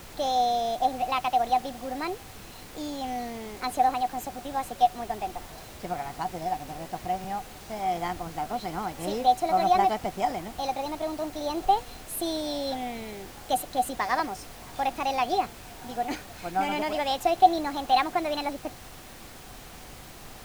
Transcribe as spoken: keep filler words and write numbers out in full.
que es de la categoría V I P Gourmand, y mmm, han sido dos años consecutivos, así que muy contento. Sí, porque no es fácil, ¿eh? La categoría de estos premios se dan como tal cosa, ¿no? Hay que sí, ir de hecho, el otro, día me, especiales, ¿no? el otro día me preguntó un cliente si, que, que si pagábamos por estar en la guía. Digo, no, pues no, no, no, no, no digo, de hecho es que ni nos enteramos cuando vienen los inspectores.